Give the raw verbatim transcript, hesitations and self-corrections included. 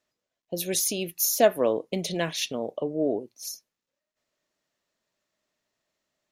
has received several international awards.